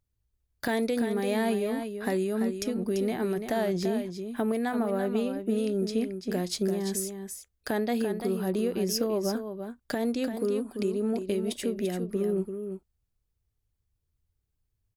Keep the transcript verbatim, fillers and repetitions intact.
kandi enyima yaayo hariyo omuti gwine amataagi hamwe n'amababi mingi ga kinyaatsi kandi ahaiguru hariyo izooba kandi iguru ririmu ebicu bya bururu.